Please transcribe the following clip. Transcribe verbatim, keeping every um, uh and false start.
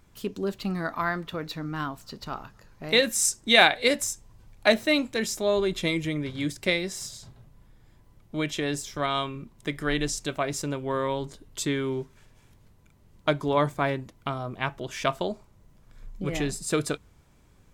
keep lifting her arm towards her mouth to talk, right? It's, yeah, it's, I think they're slowly changing the use case, which is from the greatest device in the world to a glorified um, Apple Shuffle, which yeah. is, so it's a,